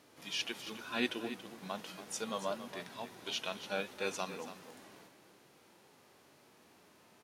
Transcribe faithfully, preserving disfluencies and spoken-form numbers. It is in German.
Die Stiftung Heidrun und Manfred Zimmermann den Hauptbestandteil der Sammlung.